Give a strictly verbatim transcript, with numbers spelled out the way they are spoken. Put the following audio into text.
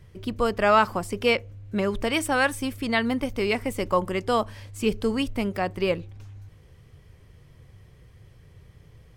equipo de trabajo, así que me gustaría saber si finalmente este viaje se concretó, si estuviste en Catriel.